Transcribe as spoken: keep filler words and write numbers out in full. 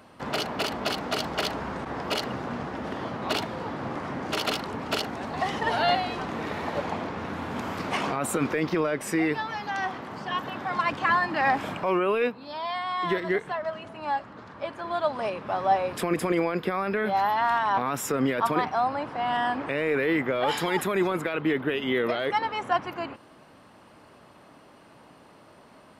Awesome, thank you, Lexi. I'm going uh, shopping for my calendar. Oh, really? Yeah, you're, I'm gonna start releasing it. It's a little late, but like... twenty twenty-one calendar? Yeah. Awesome, yeah. On twenty... my OnlyFans. Hey, there you go. twenty twenty-one's got to be a great year, right? It's gonna be such a good